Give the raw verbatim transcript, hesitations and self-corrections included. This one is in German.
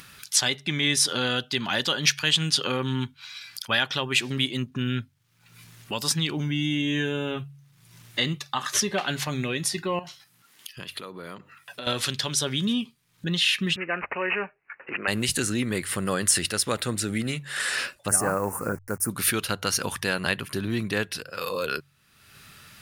zeitgemäß äh, dem Alter entsprechend. Ähm, war ja, glaube ich, irgendwie in den, war das nie irgendwie äh, End achtziger, Anfang neunziger? Ja, ich glaube, ja. Äh, von Tom Savini, wenn ich mich nicht ganz täusche. Ich meine nicht das Remake von neunzig, das war Tom Savini, was ja, ja auch äh, dazu geführt hat, dass auch der Night of the Living Dead äh,